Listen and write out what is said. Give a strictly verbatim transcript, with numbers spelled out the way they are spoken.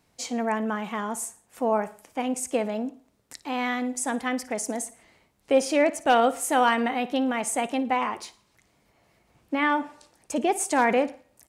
around my house for Thanksgiving and sometimes Christmas. This year it's both, so I'm making my second batch. Now, to get started,